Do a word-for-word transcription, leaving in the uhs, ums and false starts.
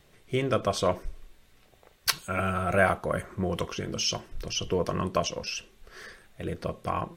hintataso ää, reagoi muutoksiin tuossa tuotannon tasossa. Eli tota,